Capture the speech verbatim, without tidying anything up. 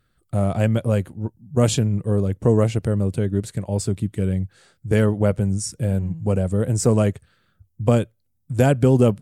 Uh, I met like R- Russian or like pro-Russia paramilitary groups can also keep getting their weapons and mm. whatever. And so like, but that buildup